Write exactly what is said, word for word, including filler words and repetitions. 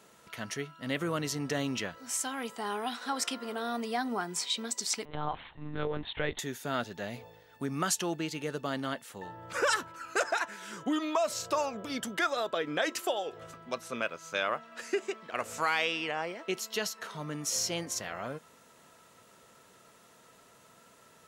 country, and everyone is in danger. Sorry, Thara. I was keeping an eye on the young ones. She must have slipped off. No one strayed too far today. We must all be together by nightfall. We must all be together by nightfall. What's the matter, Sarah? Not afraid, are you? It's just common sense, Arrow.